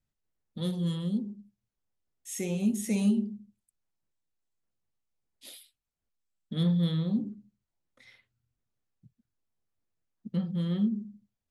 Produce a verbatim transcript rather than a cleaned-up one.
Uhum. Sim, sim. Uhum. Uhum.